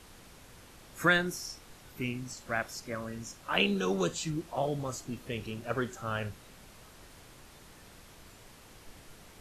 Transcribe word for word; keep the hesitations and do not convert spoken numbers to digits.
Friends, fiends, rapscallions, I know what you all must be thinking every time